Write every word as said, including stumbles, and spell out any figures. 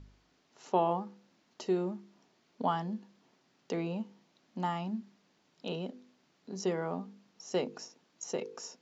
four, two, one, three, nine, eight, zero, six, six.